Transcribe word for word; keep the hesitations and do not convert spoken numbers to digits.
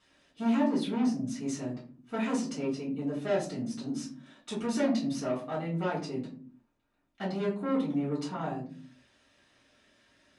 He had his reasons, he said, for hesitating in the first instance to present himself uninvited, and he accordingly retired.